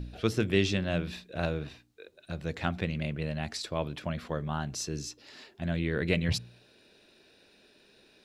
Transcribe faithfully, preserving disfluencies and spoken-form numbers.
what's the vision of of of the company maybe the next twelve to twenty-four months? Is I know you're again you're